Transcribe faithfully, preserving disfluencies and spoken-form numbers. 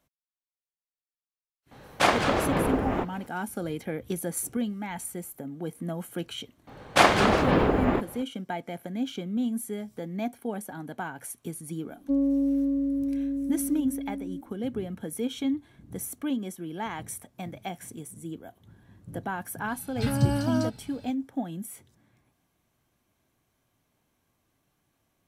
The basic simple harmonic oscillator is a spring mass system with no friction. The equilibrium position by definition means the net force on the box is zero. This means at the equilibrium position, the spring is relaxed and the x is zero. The box oscillates between the two endpoints